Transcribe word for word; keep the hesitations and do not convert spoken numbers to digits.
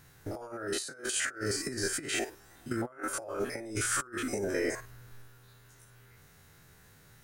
binary search trees is efficient. You won't find any fruit in there.